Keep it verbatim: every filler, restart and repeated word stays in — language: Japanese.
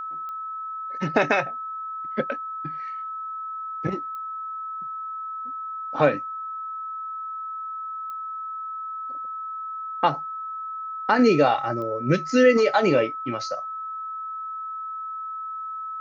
え、はい。あ、兄が、あの、むつ上に兄がいました。